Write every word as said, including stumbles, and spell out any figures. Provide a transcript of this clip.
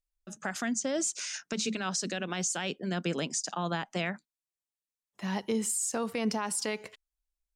preferences, but you can also go to my site and there'll be links to all that there. That is so fantastic.